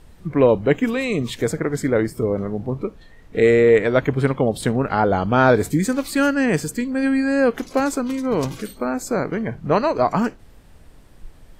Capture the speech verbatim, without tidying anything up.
Por ejemplo, Becky Lynch, que esa creo que sí la he visto en algún punto. Eh, es la que pusieron como opción uno. A la madre, estoy diciendo opciones. Estoy en medio video. ¿Qué pasa, amigo? ¿Qué pasa? Venga. No, no. Ay.